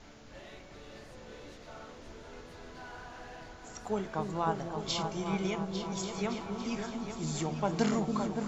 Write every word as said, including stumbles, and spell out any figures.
сколько влада четыре лет и семь их ее подруг